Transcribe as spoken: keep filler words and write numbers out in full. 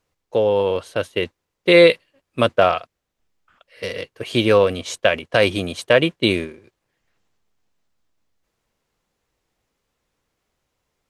こうさせて、また、えっと、肥料にしたり、堆肥にしたりっていう。